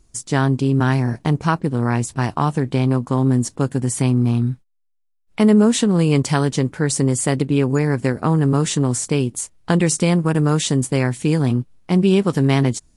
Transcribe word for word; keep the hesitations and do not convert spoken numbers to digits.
John D. Meyer and popularized by author Daniel Goleman's book of the same name. An emotionally intelligent person is said to be aware of their own emotional states, understand what emotions they are feeling, and be able to manage